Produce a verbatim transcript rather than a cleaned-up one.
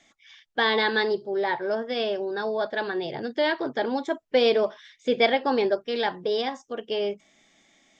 para manipularlos de una u otra manera. No te voy a contar mucho, pero sí te recomiendo que la veas porque